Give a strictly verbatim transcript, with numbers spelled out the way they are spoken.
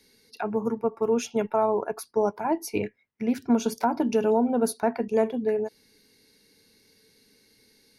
або грубе порушення правил експлуатації, ліфт може стати джерелом небезпеки для людини.